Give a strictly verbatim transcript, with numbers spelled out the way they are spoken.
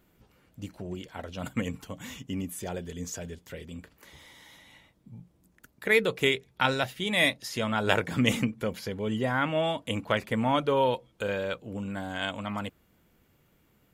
di cui al ragionamento iniziale dell'insider trading. Credo che alla fine sia un allargamento, se vogliamo, e in qualche modo eh, un, una manipolazione